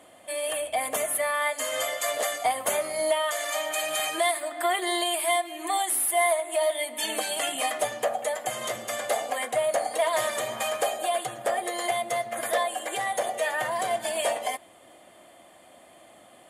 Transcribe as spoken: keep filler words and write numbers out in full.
انا زعل اولع ما هو كل همه السير دي يطبطب ودلع يا يقول انا اتغيرت عليه.